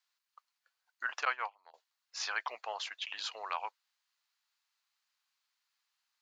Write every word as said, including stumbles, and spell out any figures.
Ultérieurement, ces récompenses utiliseront la